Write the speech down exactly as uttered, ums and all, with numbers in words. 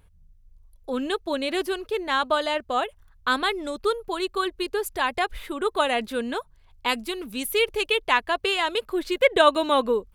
অন্য পনেরো জনকে না বলার পর আমার নতুন পরিকল্পিত স্টার্টআপ শুরু করার জন্য একজন ভিসির থেকে টাকা পেয়ে আমি খুশিতে ডগমগ।